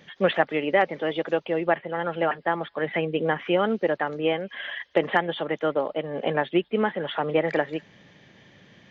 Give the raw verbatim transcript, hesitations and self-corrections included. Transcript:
nuestra prioridad. Entonces yo creo que hoy Barcelona nos levantamos con esa indignación, pero también pensando sobre todo en, en las víctimas, en los familiares de las víctimas.